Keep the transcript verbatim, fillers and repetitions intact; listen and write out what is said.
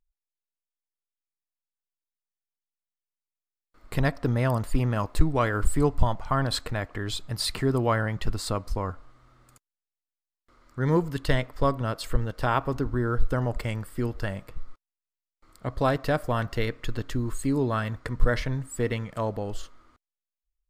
Connect the male and female two-wire fuel pump harness connectors and secure the wiring to the subfloor. Remove the tank plug nuts from the top of the rear Thermo King fuel tank. Apply Teflon tape to the two fuel line compression fitting elbows.